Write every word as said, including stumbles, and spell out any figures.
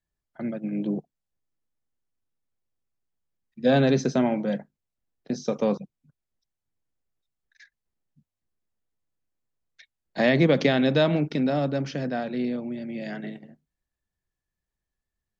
محمد ممدوح. ده انا لسه سامعه امبارح، لسه طازه. هيعجبك يعني، ده ممكن ده ده مشاهد عليه ومية مية يعني.